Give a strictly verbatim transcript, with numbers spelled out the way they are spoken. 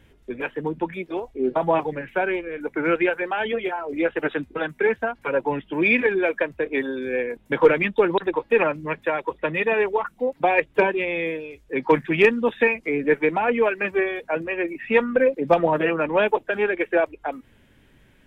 desde hace muy poquito. Eh, vamos a comenzar en, en los primeros días de mayo, ya hoy día se presentó la empresa para construir el, alcanta- el eh, mejoramiento del borde costero. Nuestra costanera de Huasco va a estar eh, eh, construyéndose eh, desde mayo al mes de al mes de diciembre. Eh, vamos a tener una nueva costanera que se va a